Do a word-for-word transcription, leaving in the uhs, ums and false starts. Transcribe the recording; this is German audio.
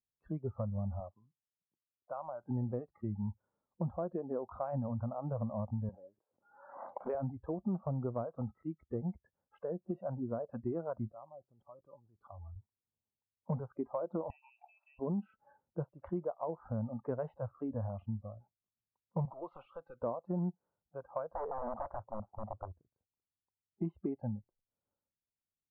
Kriege verloren haben. Damals in den Weltkriegen und heute in der Ukraine und an anderen Orten der Welt. Wer an die Toten von Gewalt und Krieg denkt, stellt sich an die Seite derer, die damals und heute um sie trauern. Und es geht heute um den Wunsch, dass die Kriege aufhören und gerechter Friede herrschen soll. Um große Schritte dorthin wird heute in den Gottesdiensten gebetet. Ich bete mit.